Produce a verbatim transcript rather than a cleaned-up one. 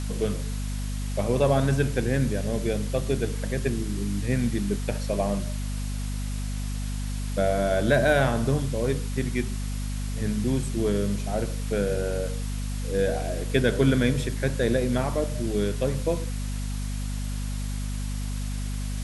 ربنا. فهو طبعا نزل في الهند، يعني هو بينتقد الحاجات ال- الهندي اللي بتحصل عنده. فلقى عندهم طوائف كتير جدا، هندوس ومش عارف آه، آه، كده كل ما يمشي في حتة يلاقي معبد وطائفة.